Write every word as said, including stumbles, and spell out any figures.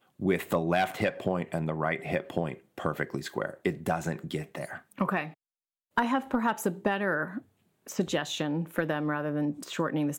with the left hip point and the right hip point perfectly square. It doesn't get there. Okay. I have perhaps a better suggestion for them rather than shortening this